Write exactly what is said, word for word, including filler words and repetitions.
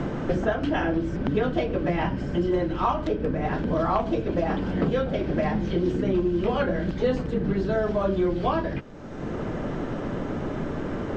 Sometimes he'll take a bath and then I'll take a bath, or I'll take a bath and he'll take a bath in the same water just to preserve on your water.